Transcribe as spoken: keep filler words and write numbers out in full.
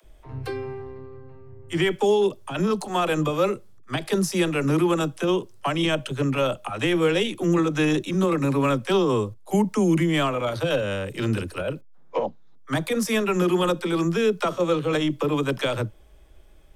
இதேபோல் அனில்குமார் என்பவர் மெக்கன்சி என்ற நிறுவனத்தில் பணியாற்றுகின்ற அதேவேளை உங்களது இன்னொரு நிறுவனத்தில் கூட்டு உரிமையாளராக இருந்திருக்கிறார். மெக்கன்சி என்ற நிறுவனத்திலிருந்து தகவல்களை பெறுவதற்காக